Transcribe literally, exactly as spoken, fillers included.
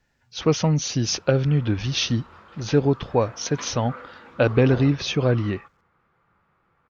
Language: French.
soixante-six avenue de Vichy, zéro trois, sept cents à Bellerive-sur-Allier